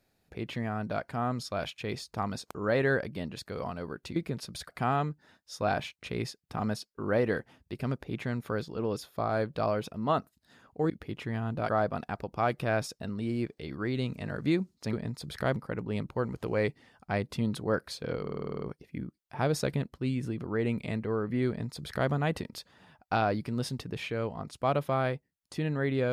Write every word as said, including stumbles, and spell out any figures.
Patreon.com slash Chase Thomas Writer. Again, just go on over to you can subscribe slash Chase Thomas Writer. Become a patron for as little as five dollars a month. Or Patreon dot com on Apple Podcasts and leave a rating and a review. And subscribe, incredibly important with the way iTunes works. So if you have a second, please leave a rating and or review and subscribe on iTunes. Uh, you can listen to the show on Spotify, TuneIn Radio,